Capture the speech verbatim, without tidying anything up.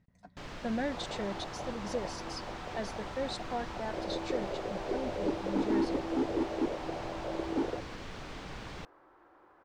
The merged church still exists as the First Park Baptist Church in Plainfield, New Jersey.